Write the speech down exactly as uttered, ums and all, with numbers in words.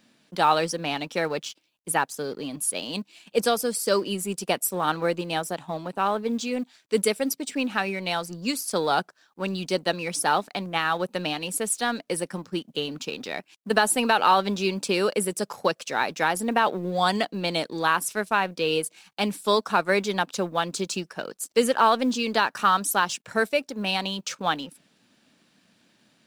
dollars a manicure, which is absolutely insane. It's also so easy to get salon-worthy nails at home with Olive and June. The difference between how your nails used to look when you did them yourself and now with the Mani system is a complete game changer. The best thing about Olive and June too is it's a quick dry. Dries in about one minute, lasts for five days, and full coverage in up to one to two coats. Visit olive and june dot com slash perfect mani twenty.